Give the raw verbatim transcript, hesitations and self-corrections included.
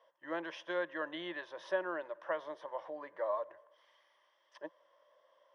You understood your need as a sinner in the presence of a holy God. And